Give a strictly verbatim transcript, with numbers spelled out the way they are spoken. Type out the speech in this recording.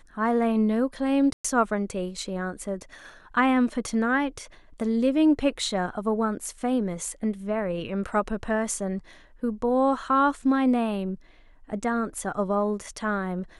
"I lay no claim to sovereignty," she answered. "I am for tonight the living picture of a once famous and very improper person, who bore half my name, a dancer of old time,